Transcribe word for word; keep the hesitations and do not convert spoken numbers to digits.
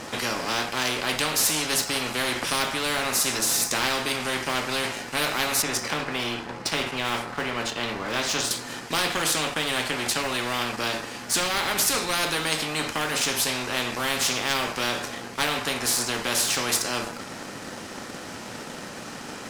Go. I, I, I don't see this being very popular. I don't see this style being very popular. I don't, I don't see this company taking off pretty much anywhere. That's just my personal opinion. I could be totally wrong, but so I, I'm still glad they're making new partnerships and, and branching out, but I don't think this is their best choice of